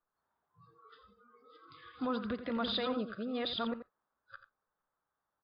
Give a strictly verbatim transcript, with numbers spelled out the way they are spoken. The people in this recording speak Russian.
Может быть, ты мошенник? Конечно.